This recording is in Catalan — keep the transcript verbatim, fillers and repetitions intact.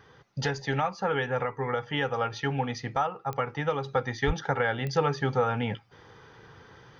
Gestionar el servei de reprografia de l'Arxiu Municipal a partir de les peticions que realitza la ciutadania.